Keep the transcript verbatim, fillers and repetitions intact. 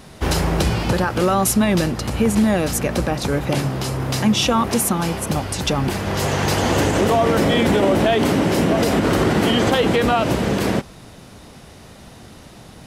But at the last moment, his nerves get the better of him, and Sharp decides not to jump. We've got a refusal, okay? You just take him up.